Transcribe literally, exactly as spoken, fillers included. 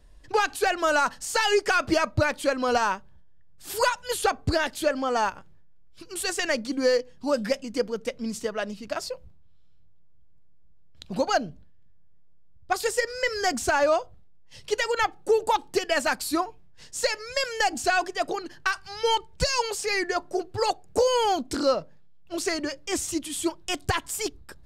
Actuellement là, Sari Kapia prend actuellement là. Frappe monsieur prend actuellement là. Monsieur Sénèg qui doit regretter il pour tête ministère planification. Vous comprenez? Parce que c'est même nèg ça yo qui te qu'on a concocté des actions, c'est même nèg ça yo qui te qu'on a monté une série de complot contre une série de institutions étatiques